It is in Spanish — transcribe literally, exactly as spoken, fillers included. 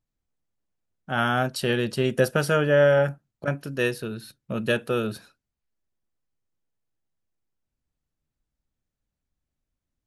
Ah, chévere, chévere. ¿Y te has pasado ya cuántos de esos? ¿O ya todos?